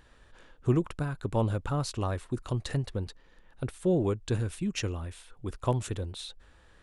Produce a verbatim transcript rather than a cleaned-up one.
who looked back upon her past life with contentment and forward to her future life with confidence.